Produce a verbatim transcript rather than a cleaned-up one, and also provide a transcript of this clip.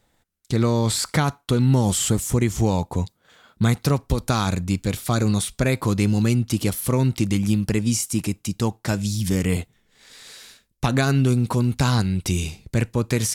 che lo scatto è mosso e fuori fuoco, ma è troppo tardi per fare uno spreco dei momenti che affronti, degli imprevisti che ti tocca vivere, pagando in contanti per poter